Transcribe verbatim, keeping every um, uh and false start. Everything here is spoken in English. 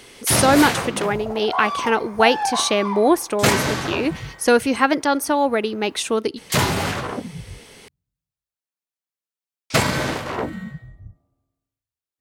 so much for joining me. I cannot wait to share more stories with you. So if you haven't done so already, make sure that you...